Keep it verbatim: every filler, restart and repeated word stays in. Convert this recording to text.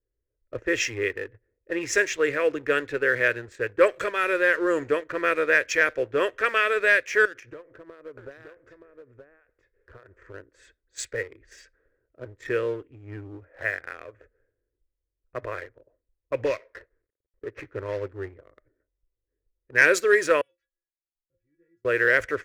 officiated, and he essentially held a gun to their head and said, don't come out of that room, don't come out of that chapel, don't come out of that church, don't come out of that, don't come out of that conference space until you have a Bible, a book that you can all agree on. And as the result, a few days later, after